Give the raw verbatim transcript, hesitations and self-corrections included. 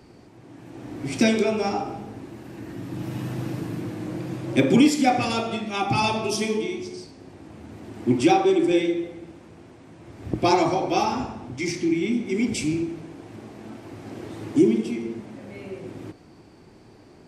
Juste un grand gars. Et pour ce qui a la parole du Seigneur dit, o diabo ele veio para roubar, destruir e mentir. E mentir.